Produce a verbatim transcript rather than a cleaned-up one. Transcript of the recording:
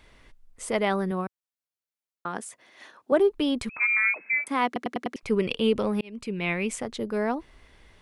said Eleanor. Would it be too happy to enable him to marry such a girl?